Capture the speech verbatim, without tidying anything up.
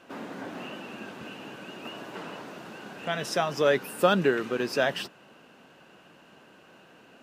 Kind of sounds like thunder, but it's actually